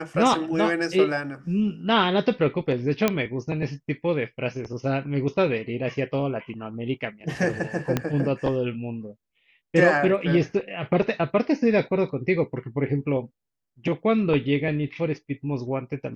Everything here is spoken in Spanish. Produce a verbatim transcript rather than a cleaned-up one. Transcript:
frase No, muy no, eh, venezolana. n- no, no te preocupes. De hecho, me gustan ese tipo de frases. O sea, me gusta adherir así a toda Latinoamérica mientras no confundo a todo el mundo. Pero, Claro, pero, y claro. esto, aparte, aparte estoy de acuerdo contigo, porque, por ejemplo, yo cuando llega Need for Speed Most Wanted